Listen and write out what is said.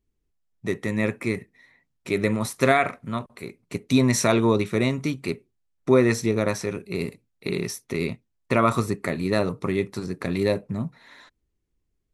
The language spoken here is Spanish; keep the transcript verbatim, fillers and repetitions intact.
de tener que, que demostrar, ¿no? Que, que tienes algo diferente y que puedes llegar a hacer eh, este, trabajos de calidad o proyectos de calidad, ¿no?